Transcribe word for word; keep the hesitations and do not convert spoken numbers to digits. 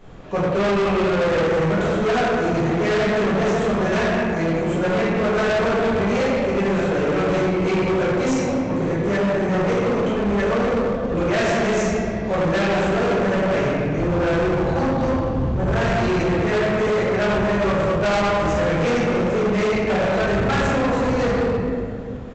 control de nuestra ciudad y que efectivamente nos hace ordenar el funcionamiento de cada cuatro ingeniería que tiene la ciudad. Yo creo que es importantísimo porque efectivamente desde estos controles migratorios lo que hacen es ordenar la ciudad y ordenar el país. Es un trabajo conjunto, ¿verdad? Y efectivamente esperamos tener los resultados que se requieren con el fin de adaptar el máximo posible